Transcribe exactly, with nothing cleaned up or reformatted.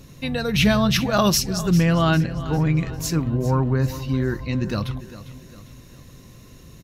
Another challenge. Who else is the Malon going to war with here in the Delta?